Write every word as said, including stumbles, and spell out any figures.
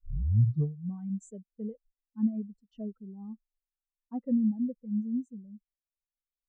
Don't mind, said Philip, unable to choke a laugh. I can remember things easily.